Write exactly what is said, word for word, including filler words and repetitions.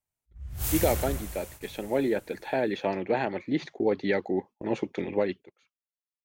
Iga kandidaat, kes on valijatelt hääli saanud vähemalt lihtkvoodi jagu, on osutunud valituks.